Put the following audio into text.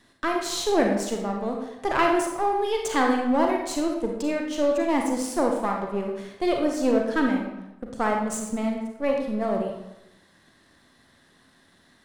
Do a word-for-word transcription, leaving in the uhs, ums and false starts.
I'm sure, Mister Bumble, that I was only a-telling one or two of the dear children as is so fond of you, that it was you a-coming, replied Missus Mann with great humility.